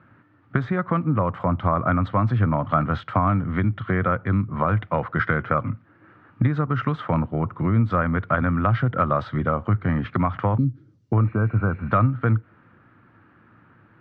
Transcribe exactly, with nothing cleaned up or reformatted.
Bisher konnten laut Frontal einundzwanzig in Nordrhein-Westfalen Windräder im Wald aufgestellt werden. Dieser Beschluss von Rot-Grün sei mit einem Laschet-Erlass wieder rückgängig gemacht worden und gelte selbst dann, wenn